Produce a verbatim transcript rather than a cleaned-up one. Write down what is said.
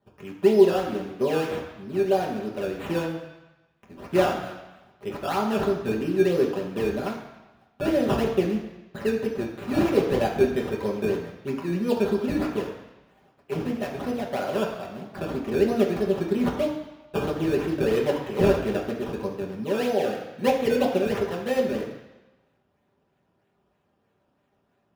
escritura y en dos mil años de tradición cristiana. Estamos en peligro de condena. Fíjense que hay gente que quiere que la gente se condene, incluyendo Jesucristo. Esa es la, esa es la paradoja, ¿no? O sea, si creemos lo que dice Jesucristo, eso quiere decir que debemos querer que la gente se condene. No, no queremos que nadie se condene.